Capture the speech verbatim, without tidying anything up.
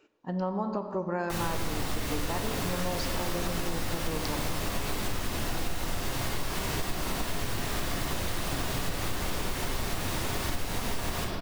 En el món del programari propietari, només el desenvolupador del